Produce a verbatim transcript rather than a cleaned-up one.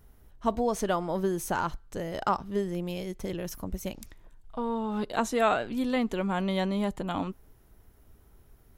ha på sig dem och visa att ja, vi är med i Taylors kompisgäng. Oh, alltså jag gillar inte de här nya nyheterna om